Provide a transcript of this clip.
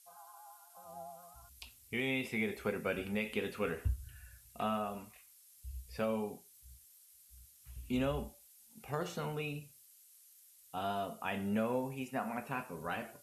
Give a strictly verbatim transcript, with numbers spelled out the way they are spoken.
He needs to get a Twitter, buddy. Nick, get a Twitter. Um, so, you know, personally, uh, I know he's not my type of rapper.